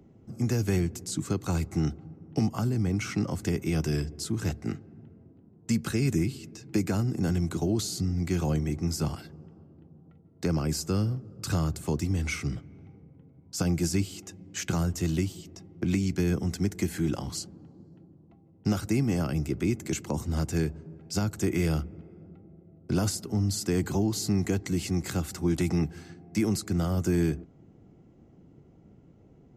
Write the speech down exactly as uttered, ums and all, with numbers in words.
in der Welt zu verbreiten, um alle Menschen auf der Erde zu retten. Die Predigt begann in einem großen, geräumigen Saal. Der Meister trat vor die Menschen. Sein Gesicht strahlte Licht, Liebe und Mitgefühl aus. Nachdem er ein Gebet gesprochen hatte, sagte er: Lasst uns der großen göttlichen Kraft huldigen, die uns Gnade